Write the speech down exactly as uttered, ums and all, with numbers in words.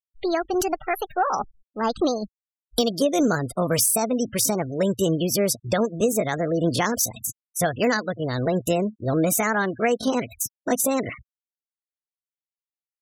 Be open to the perfect role, like me. In a given month, over seventy percent of LinkedIn users don't visit other leading job sites. So if you're not looking on LinkedIn, you'll miss out on great candidates, like Sandra.